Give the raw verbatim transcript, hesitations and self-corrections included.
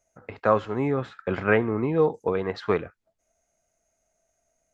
¿Estados Unidos, el Reino Unido o Venezuela?